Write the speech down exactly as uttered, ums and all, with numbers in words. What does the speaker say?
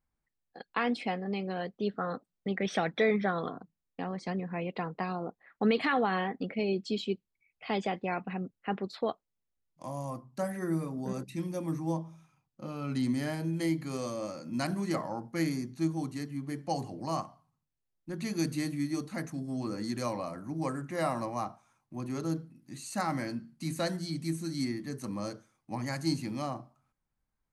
呃安全的那个地方，那个小镇上了。然后小女孩也长大了。我没看完，你可以继续看一下第二部，还还不错。哦，但是我嗯，听他们说，呃，里面那个男主角儿被最后结局被爆头了，那这个结局就太出乎我的意料了。如果是这样的话，我觉得下面第三季、第四季这怎么往下进行啊？